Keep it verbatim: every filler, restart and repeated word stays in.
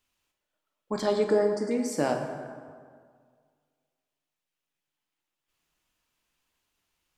What are you going to do, sir?